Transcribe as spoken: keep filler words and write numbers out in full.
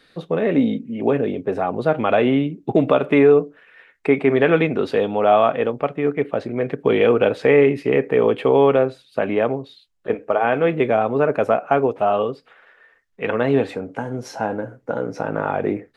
por él y, y bueno, y empezábamos a armar ahí un partido que, que mira lo lindo, se demoraba, era un partido que fácilmente podía durar seis, siete, ocho horas, salíamos temprano y llegábamos a la casa agotados. Era una diversión tan sana, tan sana, Ari.